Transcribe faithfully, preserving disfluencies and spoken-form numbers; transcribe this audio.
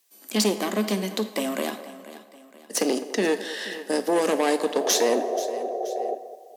Ja siitä on rakennettu teoria. Se liittyy vuorovaikutukseen